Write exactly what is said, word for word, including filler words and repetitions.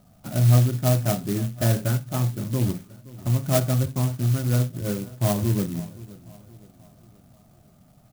Hazır kalkandayız dersen tansiyonda olur. Ama kalkandaki pansiyonlar biraz e, pahalı olabilir.